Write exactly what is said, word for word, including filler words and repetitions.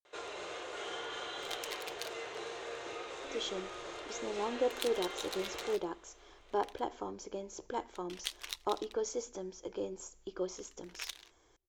Competition is no longer products against products, but platforms against platforms or ecosystems against ecosystems.